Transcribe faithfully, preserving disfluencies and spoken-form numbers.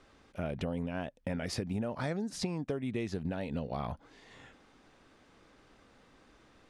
uh, during that. And I said, you know, I haven't seen thirty Days of Night in a while.